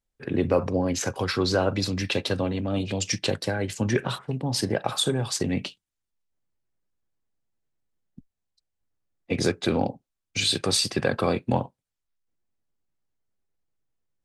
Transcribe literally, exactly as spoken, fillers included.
Les babouins, ils s'accrochent aux arbres, ils ont du caca dans les mains, ils lancent du caca, ils font du harcèlement. C'est des harceleurs, ces mecs. Exactement. Je sais pas si t'es d'accord avec moi.